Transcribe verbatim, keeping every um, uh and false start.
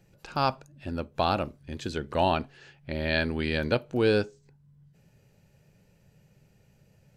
top and the bottom inches are gone, and we end up with